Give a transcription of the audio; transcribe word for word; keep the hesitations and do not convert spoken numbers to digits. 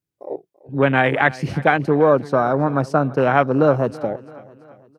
when I actually got into the world. So I want my son to have a little head start.